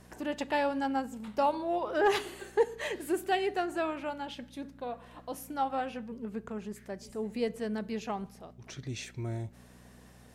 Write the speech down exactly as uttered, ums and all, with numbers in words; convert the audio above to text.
które czekają na nas w domu. Zostanie tam założona szybciutko osnowa, żeby wykorzystać tą wiedzę na bieżąco. Uczyliśmy